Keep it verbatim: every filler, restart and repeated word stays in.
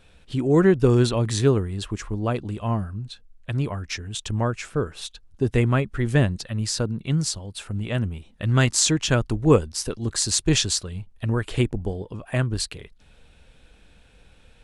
He ordered those auxiliaries which were lightly armed, and the archers, to march first, that they might prevent any sudden insults from the enemy, and might search out the woods that looked suspiciously and were capable of ambuscade.